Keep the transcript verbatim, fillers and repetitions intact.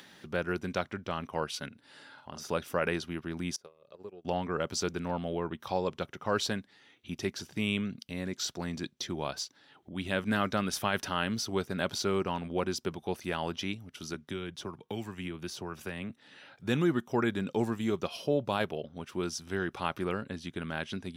better than Doctor Don Carson. On Select Fridays, we release a, a little longer episode than normal where we call up Doctor Carson. He takes a theme and explains it to us. We have now done this five times with an episode on what is biblical theology, which was a good sort of overview of this sort of thing. Then we recorded an overview of the whole Bible, which was very popular, as you can imagine. Thank